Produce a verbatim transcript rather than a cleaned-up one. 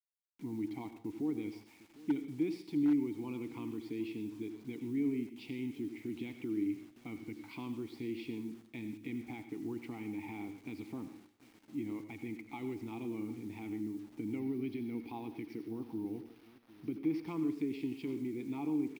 when we talked before this, you know, this to me was one of the conversations that, that really changed the trajectory of the conversation and impact that we're trying to have as a firm. You know, I think I was not alone in having the, the no religion, no politics at work rule, but this conversation showed me that not only